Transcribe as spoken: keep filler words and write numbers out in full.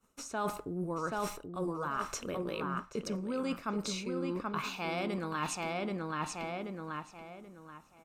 self-worth, self-worth a lot lately. A lot it's lately. really come it's to really come a head in the last head in the last head in the last head in the last head.